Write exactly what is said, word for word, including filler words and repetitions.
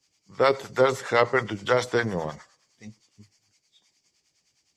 That does happen to just anyone.